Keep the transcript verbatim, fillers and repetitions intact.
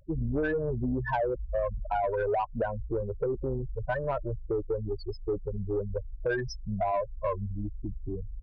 during the height of our lockdown here in the Philippines. If I'm not mistaken, this was taken during the first bout of B C Q.